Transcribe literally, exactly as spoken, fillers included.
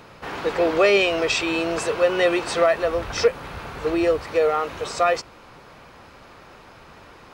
little weighing machines that when they reach the right level trip the wheel to go around precisely.